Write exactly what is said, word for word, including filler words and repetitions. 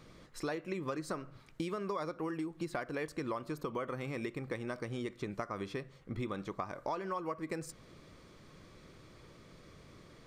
Slightly worrisome, even though as I told you कि satellites के launches तो बढ़ रहे हैं, लेकिन कहीं ना कहीं एक चिंता का विषय भी बन चुका है। All in all what we can